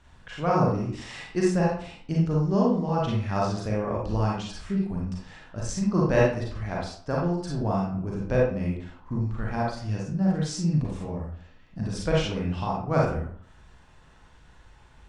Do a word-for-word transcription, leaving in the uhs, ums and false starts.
actuality is that in the low lodging houses they are obliged to frequent, a single bed is perhaps double to one with a bedmate whom perhaps he has never seen before, and especially in hot weather.